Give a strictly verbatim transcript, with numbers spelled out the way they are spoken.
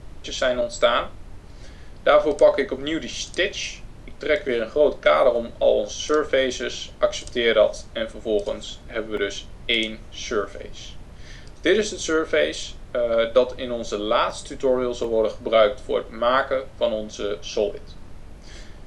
zijn ontstaan. Daarvoor pak ik opnieuw die stitch. Ik trek weer een groot kader om al onze surfaces, accepteer dat en vervolgens hebben we dus één surface. Dit is het surface uh, dat in onze laatste tutorial zal worden gebruikt voor het maken van onze solid.